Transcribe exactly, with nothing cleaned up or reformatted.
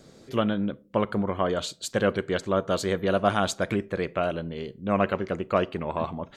Tällainen palkkamurhaaja stereotypiasta laitetaan siihen vielä vähän sitä glitteriä päälle, niin ne on aika pitkälti kaikki nuo hahmot.